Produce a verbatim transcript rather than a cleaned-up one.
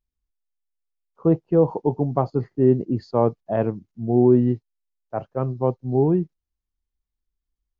Cliciwch o gwmpas y llun isod er mwy darganfod mwy.